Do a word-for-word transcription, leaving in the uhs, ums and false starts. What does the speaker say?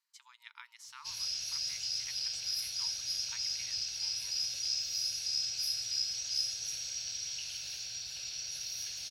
Сегодня Аня Салова, управляющий директор студии «Толк». Аня, привет. Привет.